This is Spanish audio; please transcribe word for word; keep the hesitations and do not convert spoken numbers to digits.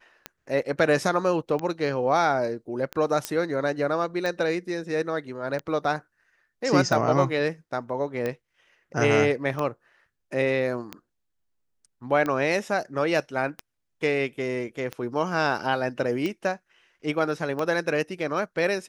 Eh, eh, pero esa no me gustó porque, joder, cool explotación. Yo, na- yo nada más vi la entrevista y decía, "Ay, no, aquí me van a explotar. Sí, Igual, tampoco Sabano. quedé, tampoco quedé. Eh, Ajá. Mejor. Eh, bueno, esa, no, y Atlanta, que, que, que fuimos a, a la entrevista y cuando salimos de la entrevista y que no, espérense.